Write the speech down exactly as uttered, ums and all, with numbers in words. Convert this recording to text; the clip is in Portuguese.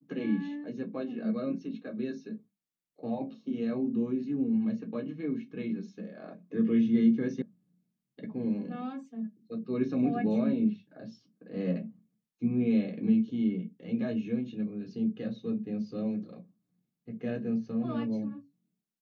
Três. Aí você pode. Ah, Agora eu não sei de cabeça qual que é o dois e o um, mas você pode ver os três, assim, a trilogia aí que vai ser. É com. nossa, Os atores são muito ótimo. bons. As- é, o filme é meio que é engajante, né? Vamos dizer assim, quer a sua atenção e tal. Requer atenção, é bom. Ótimo.